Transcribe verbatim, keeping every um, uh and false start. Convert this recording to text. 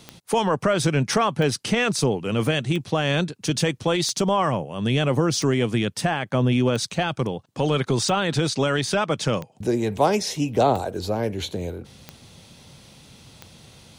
Former President Trump has canceled an event he planned to take place tomorrow on the anniversary of the attack on the U S Capitol. Political scientist Larry Sabato. The advice he got, as I understand it,